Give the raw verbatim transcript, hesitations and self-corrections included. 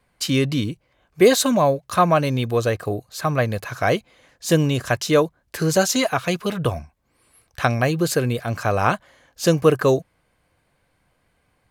थियो दि बे समाव खामानिनि बजायखौ सामलायनो थाखाय जोंनि खाथियाव थोजासे आखाइफोर दं। थांनाय बोसोरनि आंखालआ जोंफोरखौ